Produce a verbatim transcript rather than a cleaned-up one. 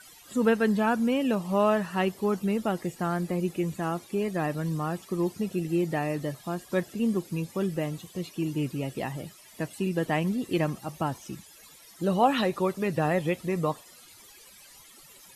सूबे पंजाब में Lahore high court में पाकिस्तान तहरीक इंसाफ के डायमंड मार्च को रोकने के लिए दायर दरख्वास्त पर तीन रुकनी फुल बेंच तश्कील दे दिया गया है। तफसील बताएंगी इरम अब्बासी। लाहौर हाई कोर्ट में दायर रिट में